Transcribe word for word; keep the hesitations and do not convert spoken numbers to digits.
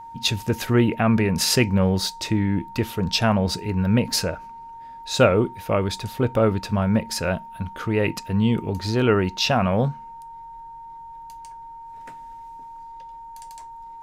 each of the three ambient signals to different channels in the mixer. So if I was to flip over to my mixer and create a new auxiliary channel,